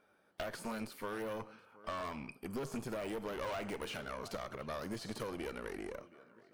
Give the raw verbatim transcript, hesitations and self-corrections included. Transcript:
excellence for real. Um, if you listen to that, you'll be like, oh, I get what Chanel was talking about. Like, this could totally be on the radio.